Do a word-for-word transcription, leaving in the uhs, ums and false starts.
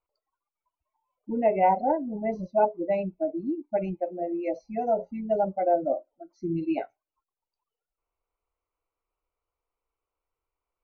Una guerra només es va poder impedir per intermediació del fill de l'emperador, Maximilià.